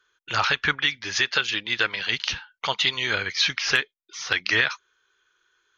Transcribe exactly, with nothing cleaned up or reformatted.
La République des États-Unis d'Amérique continue avec succès sa guerre